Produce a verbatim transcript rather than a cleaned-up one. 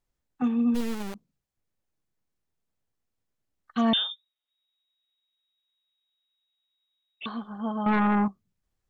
うん。はい。ああ。